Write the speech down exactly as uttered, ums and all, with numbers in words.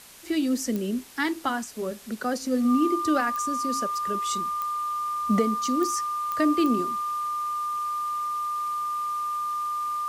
your username and password because you'll need it to access your subscription. Then choose Continue.